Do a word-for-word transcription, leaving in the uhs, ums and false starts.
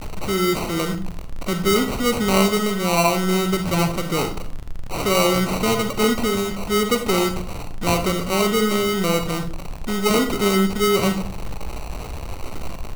Jerusalem, a booth was made in the wall near the Jaffa Gate. So instead of entering through the gate like an ordinary mortal, he went in through a